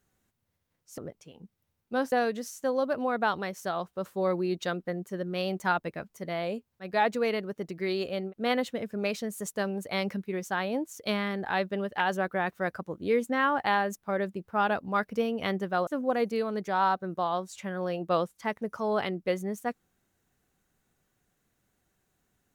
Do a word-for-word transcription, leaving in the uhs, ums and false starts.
seventeen. Most so just a little bit more about myself before we jump into the main topic of today. I graduated with a degree in Management Information Systems and Computer Science, and I've been with ASRock R A C for a couple of years now as part of the product marketing and development. Of what I do on the job involves channeling both technical and business